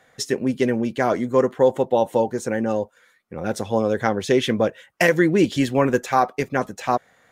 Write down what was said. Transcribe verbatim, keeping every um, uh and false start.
week in and week out. You go to Pro Football Focus, and I know, you know, that's a whole other conversation, but every week he's one of the top, if not the top